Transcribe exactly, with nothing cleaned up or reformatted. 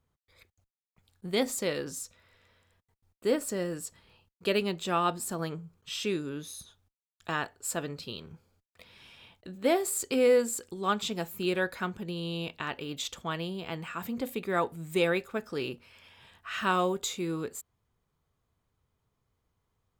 This is, this is getting a job selling shoes at seventeen. This is launching a theater company at age twenty and having to figure out very quickly how to